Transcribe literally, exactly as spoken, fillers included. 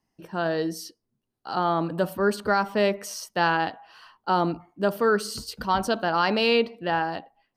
because um, the first graphics that, um, the first concept that I made that